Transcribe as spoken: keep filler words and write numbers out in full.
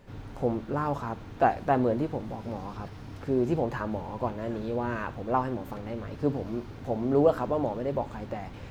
ผมเล่าครับแต่แต่เหมือนที่ผมบอกหมอครับคือที่ผมถามหมอก่อนหน้านี้ว่าผมเล่าให้หมอฟังได้ไหมคือผมผมรู้แล้วครับว่าหมอไม่ได้บอกใครแต่